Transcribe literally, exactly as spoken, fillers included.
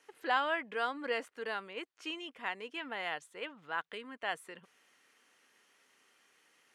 Flower drum restaurant میں چینی کھانے کے معیار سے واقعی متاثر ہوں۔